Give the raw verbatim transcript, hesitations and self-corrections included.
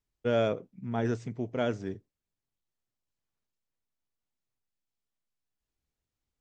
pra- mais assim por prazer.